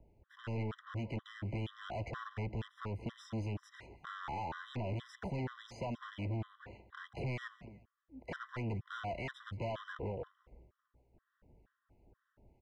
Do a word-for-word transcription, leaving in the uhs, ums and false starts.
he can be a completely confusing. Uh, you know, he's clearly somebody who can't kind of uh, answer that or